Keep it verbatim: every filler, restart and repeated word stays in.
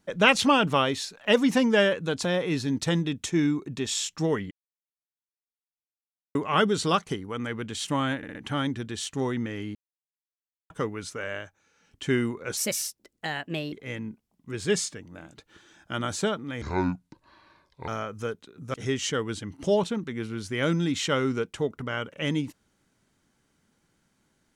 That's my advice. Everything there that's there is intended to destroy you. I was lucky when they were destroy- trying to destroy me. Marco was there to assist uh, me in resisting that. And I certainly hope uh, that, that his show was important, because it was the only show that talked about anything